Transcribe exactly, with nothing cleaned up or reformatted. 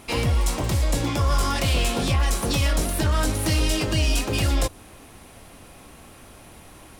Море, я съем солнце и выпью.